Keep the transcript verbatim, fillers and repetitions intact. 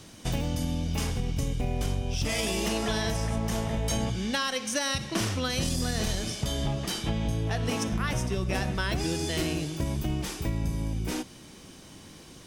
Shameless, not exactly blameless. At least I still got my good name.